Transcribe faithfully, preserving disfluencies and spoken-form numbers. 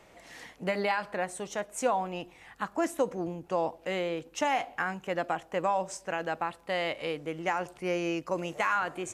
delle altre associazioni. A questo punto eh, c'è anche da parte vostra, da parte eh, degli altri comitati,